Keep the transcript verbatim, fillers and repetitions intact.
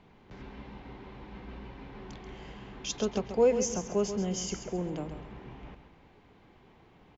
что такое високосная секунда